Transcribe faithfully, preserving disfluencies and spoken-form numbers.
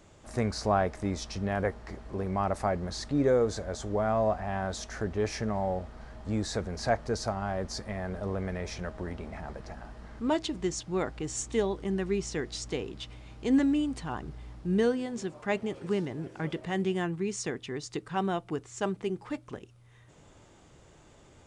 things like these genetically modified mosquitoes, as well as traditional use of insecticides and elimination of breeding habitat. Much of this work is still in the research stage. In the meantime, millions of pregnant women are depending on researchers to come up with something quickly.